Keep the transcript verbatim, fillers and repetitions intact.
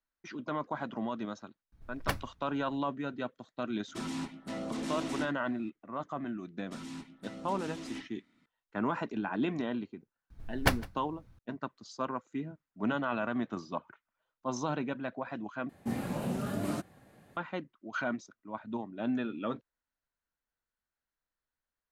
مفيش قدامك واحد رمادي مثلا، فانت بتختار يا الابيض يا بتختار الاسود، تختار بناء عن الرقم اللي قدامك. الطاوله نفس الشيء. كان واحد اللي علمني قال لي كده، قال لي ان الطاوله انت بتتصرف فيها بناء على رميه الزهر، فالزهر جاب لك واحد وخمسه واحد وخمسه لوحدهم، لان لو انت